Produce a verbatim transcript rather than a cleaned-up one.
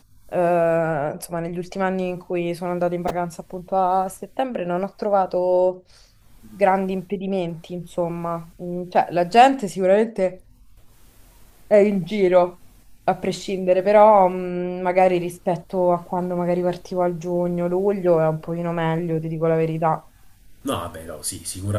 Eh, insomma, negli ultimi anni in cui sono andata in vacanza appunto a settembre non ho trovato grandi impedimenti, insomma. Mm, cioè, la gente sicuramente è in giro, a prescindere, però mm, magari rispetto a quando magari partivo a giugno, luglio è un pochino meglio, ti dico la verità. No, vabbè, no, sì,